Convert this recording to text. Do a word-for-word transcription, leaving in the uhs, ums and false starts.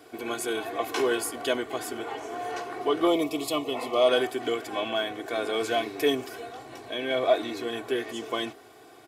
To myself, of course, it can be possible. But going into the championship, I had a little doubt in my mind because I was ranked tenth and we have at least running thirteen points.